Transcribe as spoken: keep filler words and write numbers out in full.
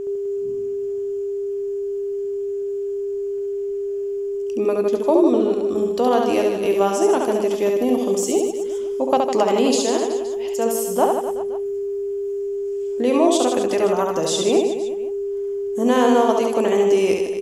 كما قلت لكم من الذره ديال الايفازي راه كندير فيها اثنين وخمسين وكتطلع نيشان حتى للصدر. ليمونش راه كديروا العرض عشرين. هنا انا غادي يكون عندي